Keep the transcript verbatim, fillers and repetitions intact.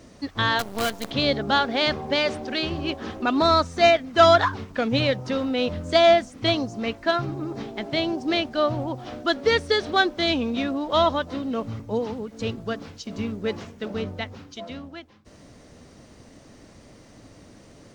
I was a kid about half past three. My mom said, daughter, come here to me. Says things may come and things may go, but this is one thing you ought to know. Oh, take what you do, it's the way that you do it.